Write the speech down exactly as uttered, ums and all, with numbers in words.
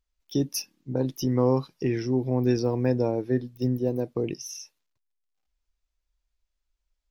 quittent Baltimore et joueront désormais dans la ville d'Indianapolis.